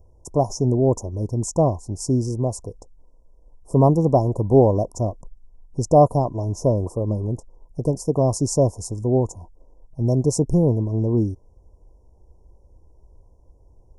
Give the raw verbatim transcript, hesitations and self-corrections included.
Splash in the water made him start and seize his musket. From under the bank a boar leapt up, his dark outline showing for a moment against the grassy surface of the water, and then disappearing among the reeds.